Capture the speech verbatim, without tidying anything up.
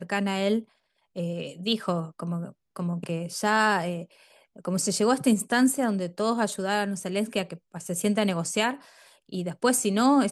cercana a él, eh, dijo como, como que ya, eh, como se llegó a esta instancia donde todos ayudaron a Zelensky a que se sienta a negociar y después si no,